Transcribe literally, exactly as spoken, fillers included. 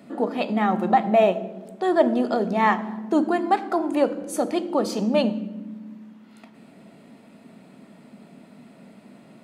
cuộc hẹn nào với bạn bè. Tôi gần như ở nhà, từ quên mất công việc, sở thích của chính mình.